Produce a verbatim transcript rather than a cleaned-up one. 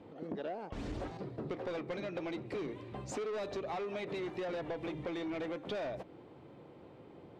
பிற்பகல் பன்னிரண்டு மணிக்கு சிறுவாச்சூர் ஆல்மைட்டி வித்யாலயா பப்ளிக் பள்ளியில் நடைபெற்ற